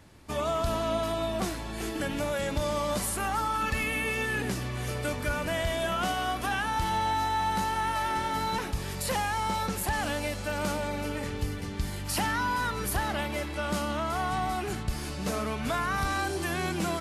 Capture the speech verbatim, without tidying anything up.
난 너의 목소리를 또 꺼내어봐. 참 사랑했던 참 사랑했던 너로 만든